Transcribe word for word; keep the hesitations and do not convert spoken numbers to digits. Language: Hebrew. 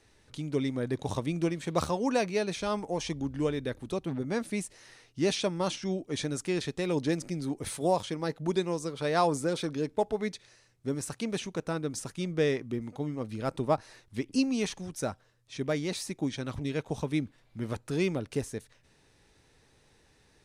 גדולים על ידי כוכבים גדולים שבחרו להגיע לשם או שגודלו על ידי הקבוצות, ובממפיס יש שם משהו שנזכיר שטיילור ג'נסקינס הוא אפרוח של מייק בודנהוזר שהיה עוזר של גרג פופוביץ', ומשחקים בשוק קטן ומשחקים במקום עם אווירה טובה, ואם יש קבוצה שבה יש סיכוי שאנחנו נראה כוכבים מוותרים על כסף